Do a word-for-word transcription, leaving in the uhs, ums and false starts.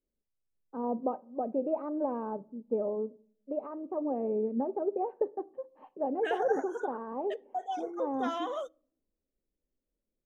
Ờ, bọn bọn chị đi ăn là kiểu đi ăn xong rồi nói xấu chứ. Rồi nói xấu thì không phải, nhưng Không mà có.